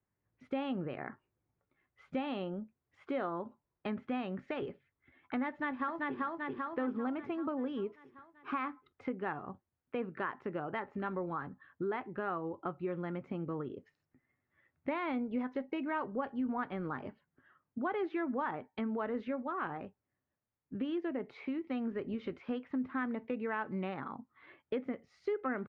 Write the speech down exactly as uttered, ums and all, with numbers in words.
staying there, staying still, and staying safe. And that's not healthy. Not healthy. Not healthy. Those limiting beliefs have to go. They've got to go. That's number one. Let go of your limiting beliefs. Then you have to figure out what you want in life. What is your what and what is your why? These are the two things that you should take some time to figure out now. It's super important.